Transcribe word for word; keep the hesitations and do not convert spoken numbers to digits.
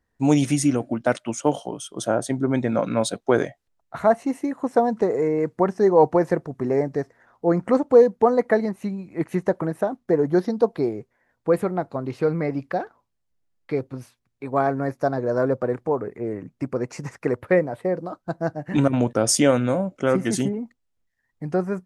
muy difícil ocultar tus ojos, o sea, simplemente no, no se puede. Ajá, sí, sí, justamente, eh, por eso digo, puede ser pupilentes, o incluso puede, ponle que alguien sí exista con esa, pero yo siento que puede ser una condición médica que pues igual no es tan agradable para él por el tipo de chistes que le pueden hacer, ¿no? Una mutación, ¿no? Claro Sí, que sí, sí. sí. Entonces,